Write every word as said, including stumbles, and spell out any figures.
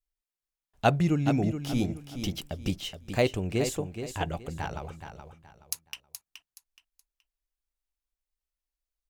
Abiro limo kiny tich abich, kaito ngeso adok dalawa.